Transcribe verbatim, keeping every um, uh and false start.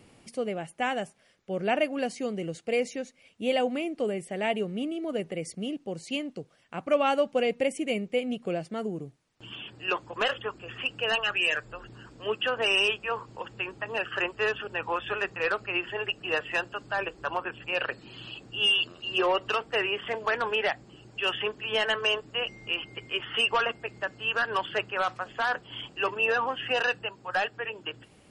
devastadas por la regulación de los precios y el aumento del salario mínimo de tres mil por ciento, aprobado por el presidente Nicolás Maduro. Los comercios que sí quedan abiertos, muchos de ellos ostentan al frente de sus negocios letreros que dicen liquidación total, estamos de cierre, y, y otros te dicen, bueno, mira, yo simple y llanamente este, eh, sigo a la expectativa, no sé qué va a pasar, lo mío es un cierre temporal pero indefinido.